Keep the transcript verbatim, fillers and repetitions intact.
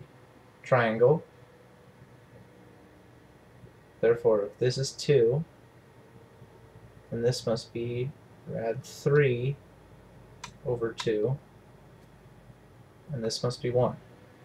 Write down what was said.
triangle. Therefore, if this is two, then this must be rad three over two, and this must be one.